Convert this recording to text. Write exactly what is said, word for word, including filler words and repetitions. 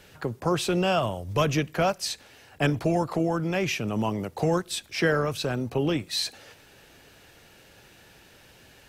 of personnel, budget cuts, and poor coordination among the courts, sheriffs, and police.